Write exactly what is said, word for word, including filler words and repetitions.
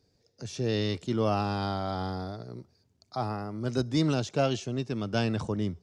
שכאילו המדדים להשקעה הראשונית הם עדיין נכונים.